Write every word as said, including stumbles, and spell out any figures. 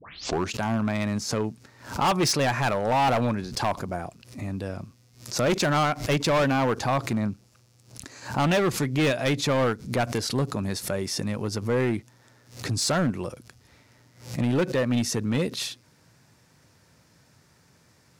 worst Iron Man. And so obviously I had a lot I wanted to talk about. And um, so H R and I were talking, and I'll never forget, H R got this look on his face, and it was a very concerned look. And he looked at me and he said, Mitch,